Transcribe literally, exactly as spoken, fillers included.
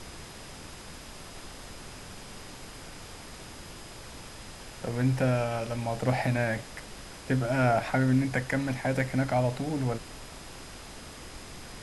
طب انت لما تروح هناك تبقى حابب ان انت تكمل حياتك هناك على طول ولا؟